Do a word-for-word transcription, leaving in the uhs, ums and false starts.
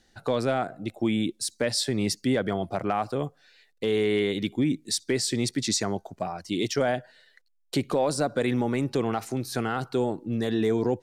cosa di cui spesso in I S P I abbiamo parlato e di cui spesso in I S P I ci siamo occupati, e cioè che cosa per il momento non ha funzionato nell'Europa